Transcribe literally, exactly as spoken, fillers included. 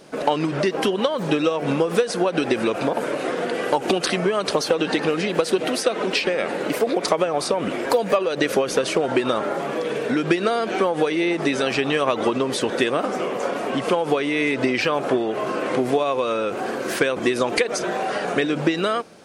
En nous détournant de leur mauvaise voie de développement, en contribuant à un transfert de technologie, parce que tout ça coûte cher. Il faut qu'on travaille ensemble. Quand on parle de la déforestation au Bénin, le Bénin peut envoyer des ingénieurs agronomes sur terrain, il peut envoyer des gens pour pouvoir euh, faire des enquêtes, mais le Bénin